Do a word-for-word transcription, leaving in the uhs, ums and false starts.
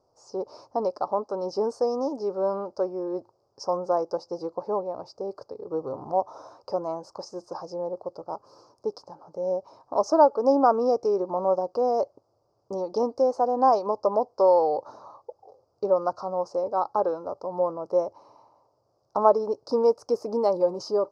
し、何か本当に純粋に自分という存在として自己表現をしていくという部分も去年少しずつ始めることができたので、おそらくね今見えているものだけに限定されないもっともっといろんな可能性があるんだと思うので、あまり決めつけすぎないようにしよう